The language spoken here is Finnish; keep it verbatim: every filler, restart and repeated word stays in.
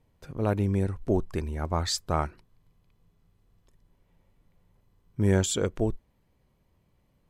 Vladimir Putinia vastaan. Myös Put-